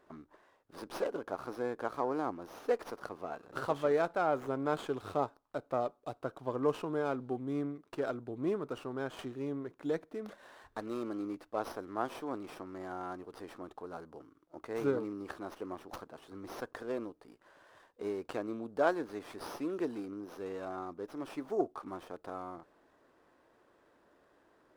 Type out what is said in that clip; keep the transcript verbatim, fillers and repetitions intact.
זה בסדר, ככה זה, ככה העולם, אז זה קצת חבל. חוויית ההאזנה שלך, אתה, אתה כבר לא שומע אלבומים כאלבומים, אתה שומע שירים אקלקטיים? אני, אם אני נתפס על משהו, אני שומע, אני רוצה לשמוע את כל האלבום, אוקיי? זה... אם אני נכנס למשהו חדש, זה מסקרן אותי. אה, כי אני מודע לזה שסינגלים זה בעצם השיווק, מה שאתה...